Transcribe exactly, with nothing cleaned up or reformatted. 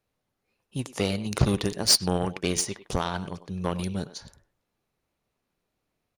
He then included a small basic plan of the monument.